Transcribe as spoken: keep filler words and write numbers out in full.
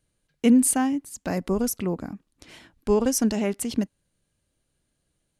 Insights bei Boris Gloger. Boris unterhält sich mit